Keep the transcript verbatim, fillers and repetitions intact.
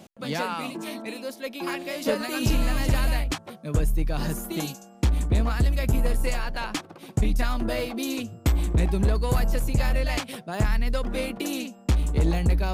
मेरे दोस्त की हाथ का चलना कम चिल्लाना ज्यादा है, मैं बस्ती का हस्ती, मैं मालूम का किधर से आता, पीछाऊं बेबी, मैं तुम लोगों को अच्छा सिखा रहे लाई, भाई आने दो बेटी, ये लंड का